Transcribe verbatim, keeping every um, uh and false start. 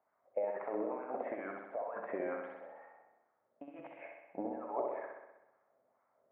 and it's aluminum tubes, solid tubes. Each note